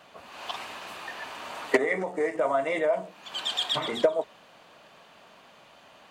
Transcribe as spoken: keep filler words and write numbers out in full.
Creemos que de esta manera estamos